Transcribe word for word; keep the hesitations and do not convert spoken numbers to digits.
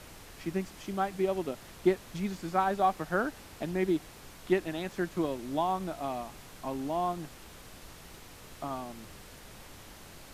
She thinks she might be able to get Jesus' eyes off of her and maybe get an answer to a long, uh, a long, um,